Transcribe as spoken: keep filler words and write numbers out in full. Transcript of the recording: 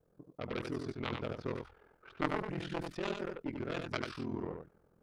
обратился к нам Торцов, что вы пришли в театр играть большую роль.